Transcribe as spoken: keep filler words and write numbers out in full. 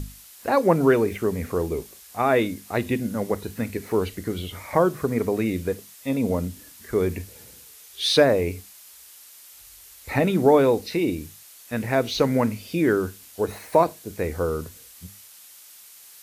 That one really threw me for a loop. I, I didn't know what to think at first because it was hard for me to believe that anyone could say penny royalty and have someone hear or thought that they heard